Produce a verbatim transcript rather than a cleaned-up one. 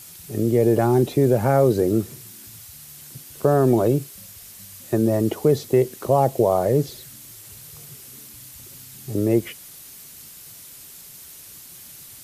and get it onto the housing firmly, and then twist it clockwise and make sure